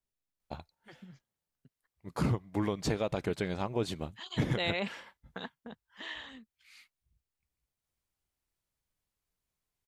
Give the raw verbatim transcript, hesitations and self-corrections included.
아, 그럼 물론 제가 다 결정해서 한 거지만. 네.